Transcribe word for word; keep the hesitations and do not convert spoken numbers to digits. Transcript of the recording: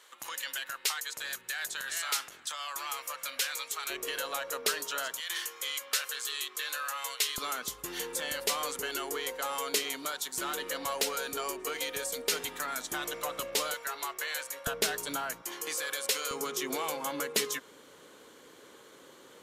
Quick and back her pockets, step that to her side. Tall round, fuck them bands, I'm tryna get it like a brink truck. Eat breakfast, eat dinner, I don't eat lunch. Ten phones, been a week, I don't need much. Exotic in my wood, no boogie, this some cookie crunch. Had to call the blood, grab my pants, need that back tonight. He said it's good, what you want, I'ma get you.